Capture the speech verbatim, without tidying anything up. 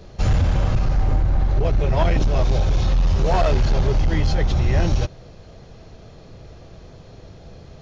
what the noise level was of a three sixty engine.